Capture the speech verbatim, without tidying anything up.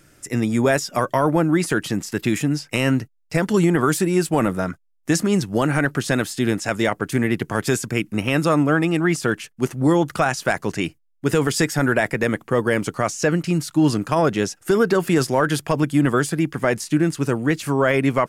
In the U S are R one research institutions, and Temple University is one of them. This means one hundred percent of students have the opportunity to participate in hands-on learning and research with world-class faculty. With over six hundred academic programs across seventeen schools and colleges, Philadelphia's largest public university provides students with a rich variety of opportunities